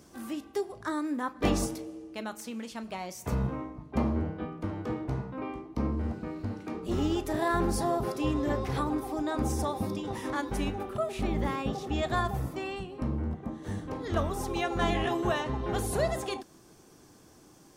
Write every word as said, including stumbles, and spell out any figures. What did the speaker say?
Wie du, Anna, bist, geh mir ziemlich am Geist. Ich tram Softi, nur kaum von einem Softi, ein Typ kuschelweich wie Raffi. Los mir mal Ruhe, was soll das geht?